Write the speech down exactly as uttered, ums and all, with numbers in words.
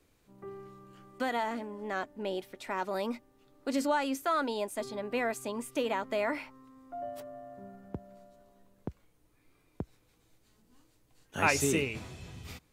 But I'm not made for traveling, which is why you saw me in such an embarrassing state out there. I, I see. see.